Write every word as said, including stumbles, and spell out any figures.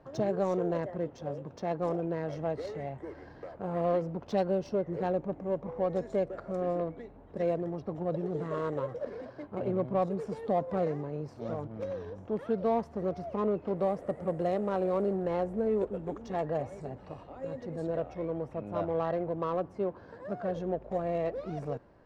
čega ona ne priča, zbog čega ona ne žvaće, zbog čega još uvijek Mihajlo je prohodao tek pre jedno možda godinu dana. Ima problem sa stopalima isto. Tu su i dosta, znači stvarno je tu dosta problema, ali oni ne znaju zbog čega je sve to. Znači da ne računamo sad samo laringomalacije, da kažemo ko je izlet.